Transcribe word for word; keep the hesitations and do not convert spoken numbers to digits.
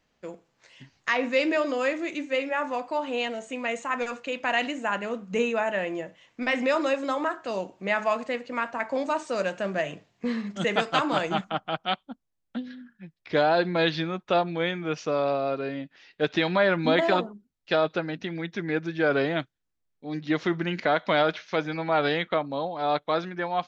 Aí veio meu noivo e veio minha avó correndo, assim, mas sabe, eu fiquei paralisada, eu odeio aranha. Mas meu noivo não matou. Minha avó que teve que matar com vassoura também. Você viu o tamanho. Cara, imagina o tamanho dessa aranha. Eu tenho uma irmã que ela, Não. que ela também tem muito medo de aranha. Um dia eu fui brincar com ela, tipo, fazendo uma aranha com a mão. Ela quase me deu uma